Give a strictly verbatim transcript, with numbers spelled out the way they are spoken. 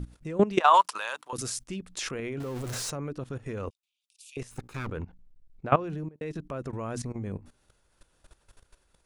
The only outlet was a steep trail over the summit of a hill that faced the cabin, now illuminated by the rising moon.